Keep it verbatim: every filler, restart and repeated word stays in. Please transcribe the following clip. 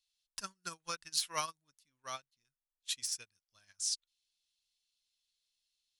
"Don't know what is wrong with you, Rania," she said at last.